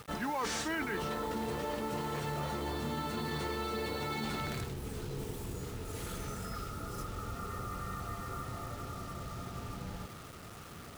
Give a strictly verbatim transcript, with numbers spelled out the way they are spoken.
You are finished!